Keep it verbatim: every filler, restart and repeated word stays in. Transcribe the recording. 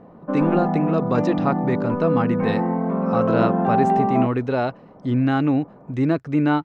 ತಿಂಗಳ ತಿಂಗಳ ಬಜೆಟ್ ಹಾಕ್ಬೇಕಂತ ಮಾಡಿದ್ದೆ. ಆದ್ರ ಪರಿಸ್ಥಿತಿ ನೋಡಿದ್ರ ಇನ್ನಾನೂ ದಿನಕ್ ದಿನ